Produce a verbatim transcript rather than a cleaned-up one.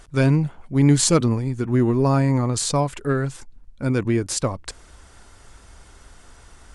Then we knew suddenly that we were lying on a soft earth and that we had stopped.